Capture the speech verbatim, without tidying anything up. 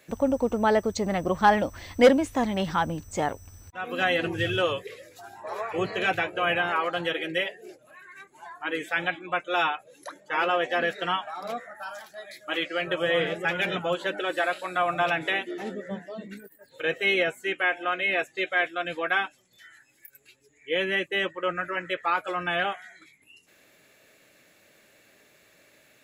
పదకొండు కుటుంబాలకు చెందిన గృహాలను నిర్మిస్తారని హామీ ఇచ్చారు. దాదాపుగా ఎనిమిది ఇళ్లు పూర్తిగా దగ్ధం అవడం జరిగింది. మరి సంఘటన పట్ల చాలా విచారిస్తున్నాం. మరి ఇటువంటి సంఘటనలు భవిష్యత్తులో జరగకుండా ఉండాలంటే ప్రతి ఎస్సీ ప్యాట్లోని ఎస్టీ ప్యాట్లోని కూడా ఏదైతే ఇప్పుడు ఉన్నటువంటి పాకలు ఉన్నాయో